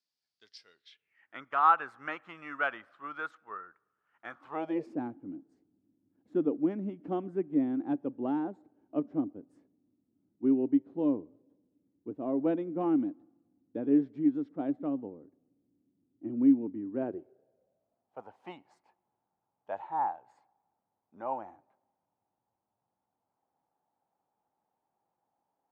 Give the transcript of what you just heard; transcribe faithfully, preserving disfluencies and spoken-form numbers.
the church. And God is making you ready through this word and through these sacraments, so that when he comes again at the blast of trumpets, we will be clothed with our wedding garment, that is Jesus Christ our Lord, and we will be ready for the feast that has no end.